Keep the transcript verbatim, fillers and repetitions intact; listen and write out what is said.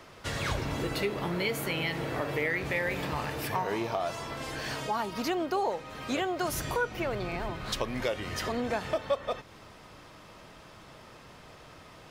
The two on this end are very, very hot. Very hot. 와, 이름도 이름도 스콜피온이에요. 전갈이. 전갈.